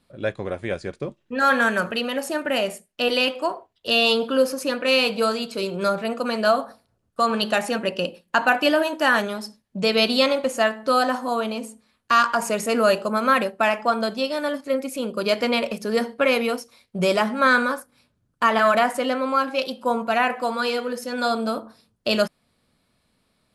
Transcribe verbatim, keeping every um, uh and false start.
la ecografía, ¿cierto? No, no, no. Primero siempre es el eco, e incluso siempre yo he dicho y nos he recomendado comunicar siempre que a partir de los veinte años deberían empezar todas las jóvenes a hacerse lo eco mamario para cuando lleguen a los treinta y cinco ya tener estudios previos de las mamas a la hora de hacer la mamografía y comparar cómo ha ido evolucionando